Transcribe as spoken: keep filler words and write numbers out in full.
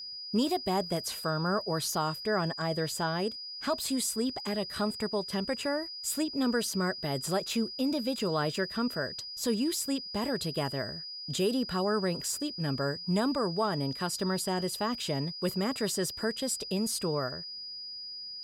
Need a bed that's firmer or softer on either side? Helps you sleep at a comfortable temperature? Sleep Number Smart Beds let you individualize your comfort, so you sleep better together. J D Power ranks Sleep Number number one in customer satisfaction with mattresses purchased in-store.